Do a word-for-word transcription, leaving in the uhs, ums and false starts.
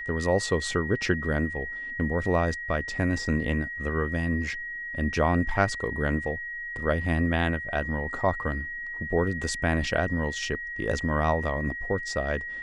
There was also Sir Richard Grenville, immortalized by Tennyson in The Revenge, and John Pascoe Grenville, the right-hand man of Admiral Cochrane, who boarded the Spanish admiral's ship, the Esmeralda, on the port side